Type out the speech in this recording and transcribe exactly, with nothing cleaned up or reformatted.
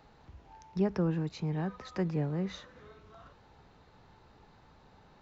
я тоже очень рад что делаешь